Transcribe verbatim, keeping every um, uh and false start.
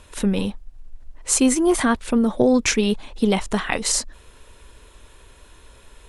for me. Seizing his hat from the hall tree, he left the house.